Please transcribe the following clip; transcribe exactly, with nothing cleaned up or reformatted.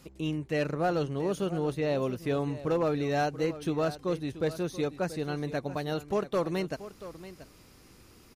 Intervalos nubosos, nubosidad de evolución, probabilidad de chubascos dispersos y ocasionalmente acompañados por tormenta.